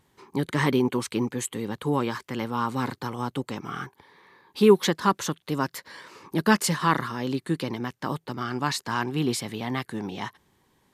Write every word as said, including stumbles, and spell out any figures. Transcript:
jotka hädin tuskin pystyivät huojahtelevaa vartaloa tukemaan. Hiukset hapsottivat ja katse harhaili kykenemättä ottamaan vastaan viliseviä näkymiä.